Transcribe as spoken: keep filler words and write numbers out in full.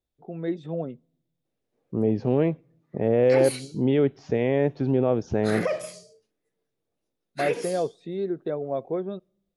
com um mês ruim. Mês ruim? É mil e oitocentos, mil e novecentos. Mas tem auxílio, tem alguma coisa?